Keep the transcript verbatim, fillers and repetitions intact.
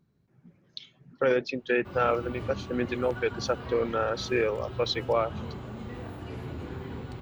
Roeddet ti'n dweud na fyddwn ni'n gallu mynd i nofio dydd Sadwrn a Sul a physu gwallt.